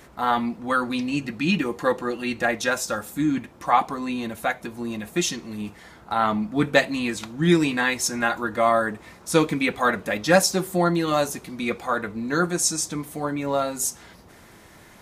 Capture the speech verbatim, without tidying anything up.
um, where we need to be to appropriately digest our food properly and effectively and efficiently. Um, wood betony is really nice in that regard. So it can be a part of digestive formulas, it can be a part of nervous system formulas.